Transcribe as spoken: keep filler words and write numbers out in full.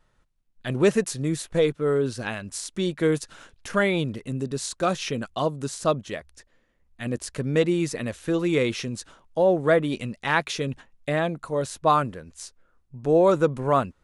And with its newspapers and speakers trained in the discussion of the subject, and its committees and affiliations already in action and correspondence, bore the brunt